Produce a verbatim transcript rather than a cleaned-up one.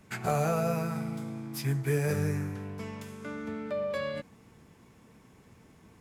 о тебе.